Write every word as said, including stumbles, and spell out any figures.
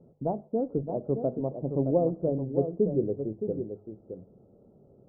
That circus acrobat must have a well-trained vestibular system.